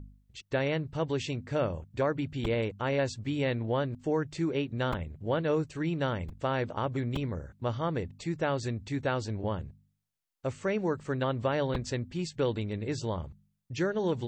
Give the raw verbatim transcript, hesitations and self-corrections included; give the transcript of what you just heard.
Diane Publishing Co., Derby P A, I S B N one four two eight nine one zero three nine five. Abu Nimer, Muhammad two thousand to two thousand one. A Framework for Nonviolence and Peacebuilding in Islam. Journal of